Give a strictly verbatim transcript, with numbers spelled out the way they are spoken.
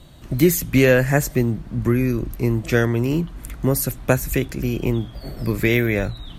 This beer has been brewed in Germany, most specifically in Bavaria.